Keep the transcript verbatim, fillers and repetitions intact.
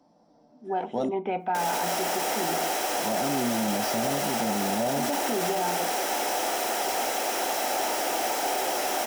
Ouais, ce Voilà. n'était pas assez populaire. وأمن المساجد لله.